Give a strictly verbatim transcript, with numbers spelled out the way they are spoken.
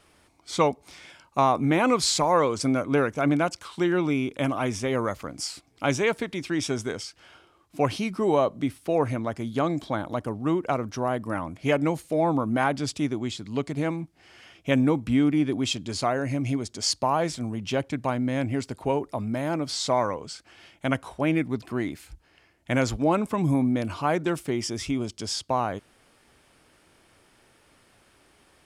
So uh, man of sorrows in that lyric, I mean, that's clearly an Isaiah reference. Isaiah fifty-three says this, "For he grew up before him like a young plant, like a root out of dry ground. He had no form or majesty that we should look at him. He had no beauty that we should desire him. He was despised and rejected by men." Here's the quote, "A man of sorrows and acquainted with grief. And as one from whom men hide their faces, he was despised."